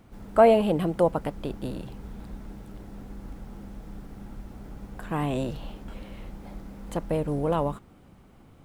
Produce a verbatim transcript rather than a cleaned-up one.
ก็ยังเห็นทำตัวปกติดีใครจะไปรู้เราว่า